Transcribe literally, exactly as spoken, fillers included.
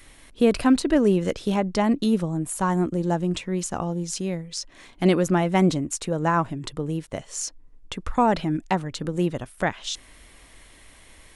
He had come to believe that he had done evil in silently loving Teresa all these years, and it was my vengeance to allow him to believe this, to prod him ever to believe it afresh.